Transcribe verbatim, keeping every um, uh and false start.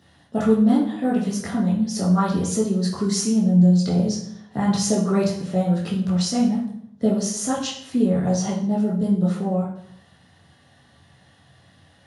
But when men heard of his coming, so mighty a city was Clusium in those days, and so great the fame of King Porsena, there was such fear as had never been before.